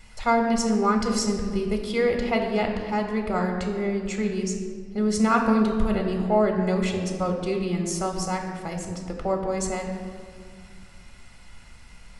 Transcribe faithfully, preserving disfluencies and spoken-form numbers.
Tiredness and want of sympathy, the curate had yet had regard to her entreaties, and was not going to put any horrid notions about duty and self-sacrifice into the poor boy's head.